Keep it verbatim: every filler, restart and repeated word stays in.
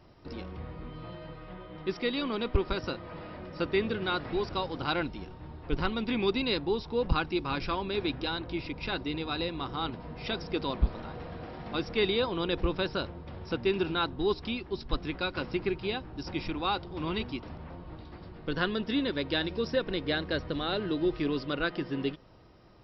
इसके लिए उन्होंने प्रोफेसर सत्येंद्र नाथ बोस का उदाहरण दिया। प्रधानमंत्री मोदी ने बोस को भारतीय भाषाओं में विज्ञान की शिक्षा देने वाले महान शख्स के तौर पर बताया और इसके लिए उन्होंने प्रोफेसर सत्येंद्र नाथ बोस की उस पत्रिका का जिक्र किया जिसकी शुरुआत उन्होंने की थी। प्रधानमंत्री ने वैज्ञानिकों से अपने ज्ञान का इस्तेमाल लोगों की रोजमर्रा की जिंदगी